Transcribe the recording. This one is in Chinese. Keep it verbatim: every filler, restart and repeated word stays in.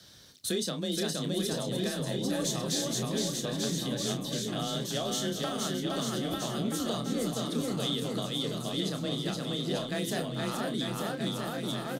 所以想问一下，想问一下，我们刚才多少市场问题啊？只要是大于大于房子的面积就可以了，可以了。也想问一下，我该在哪里哪里哪里